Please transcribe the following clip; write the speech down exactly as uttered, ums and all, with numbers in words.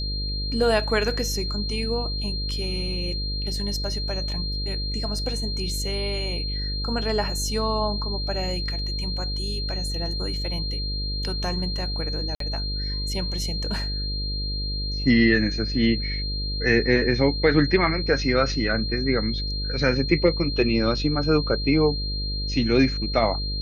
lo de acuerdo que estoy contigo en que es un espacio para, eh, digamos, para sentirse como en relajación, como para dedicarte tiempo a ti, para hacer algo diferente. Totalmente de acuerdo, la verdad, cien por ciento. Sí, en eso sí. Eh, eh, eso pues últimamente ha sido así. Antes, digamos, o sea, ese tipo de contenido así más educativo, sí lo disfrutaba.